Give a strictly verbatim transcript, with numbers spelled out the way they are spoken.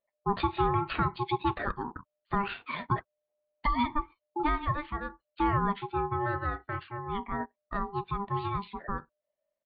我之前用 ChatGPT 看过 ，sorry， 就有的时候就是我之前在慢慢发生那个呃以前不是的时候，